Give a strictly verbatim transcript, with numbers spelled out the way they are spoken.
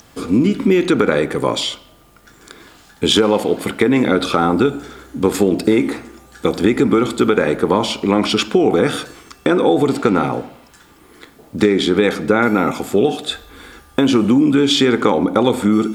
niet meer te bereiken was. Zelf op verkenning uitgaande bevond ik dat Wickenburg te bereiken was langs de spoorweg en over het kanaal. Deze weg daarna gevolgd en zodoende circa om elf uur